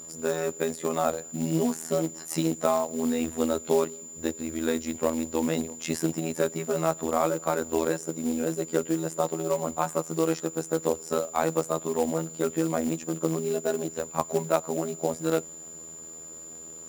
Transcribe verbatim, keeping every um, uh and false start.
de pensionare nu sunt ținta unei vânători de privilegii într-un anumit domeniu, ci sunt inițiative naturale care doresc să diminueze cheltuielile statului român. Asta se dorește peste tot, să aibă statul român cheltuieli mai mici pentru că nu ni le permitem. Acum, dacă unii consideră